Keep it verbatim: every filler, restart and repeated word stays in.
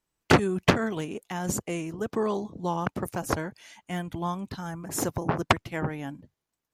to Turley as a liberal law professor and longtime civil libertarian.